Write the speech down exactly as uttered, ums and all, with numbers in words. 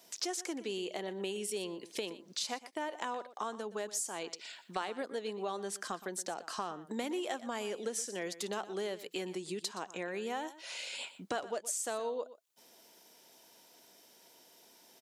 It's just going to be an amazing thing. Check that out on the website, vibrant living wellness conference dot com. Many of my listeners do not live in the Utah area, but what's so